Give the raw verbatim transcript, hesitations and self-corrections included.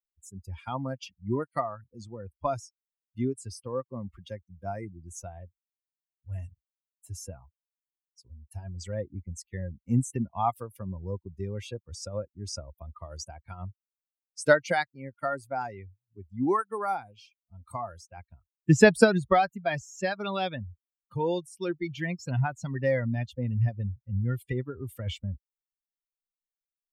into how much your car is worth, plus view its historical and projected value to decide when to sell. So when the time is right, you can secure an instant offer from a local dealership or sell it yourself on cars dot com. Start tracking your car's value with your garage on cars dot com. This episode is brought to you by seven eleven. Cold, slurpy drinks and a hot summer day are a match made in heaven, and your favorite refreshment